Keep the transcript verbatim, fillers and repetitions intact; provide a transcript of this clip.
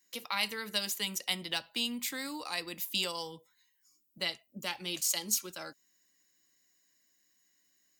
if either of those things ended up being true, I would feel that that made sense with our